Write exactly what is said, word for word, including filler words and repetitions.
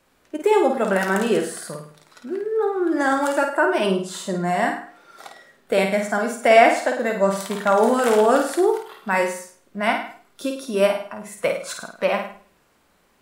E tem algum problema nisso? Não, não exatamente, né? Tem a questão estética, que o negócio fica horroroso, mas, né? O que que é a estética? Pé